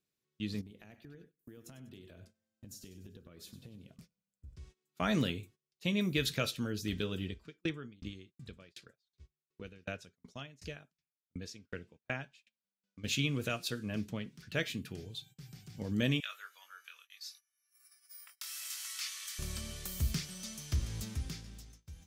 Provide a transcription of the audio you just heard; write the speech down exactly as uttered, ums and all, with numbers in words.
using the accurate real-time data and state of the device from Tanium. Finally, Tanium gives customers the ability to quickly remediate device risk, whether that's a compliance gap, a missing critical patch, a machine without certain endpoint protection tools, or many other vulnerabilities.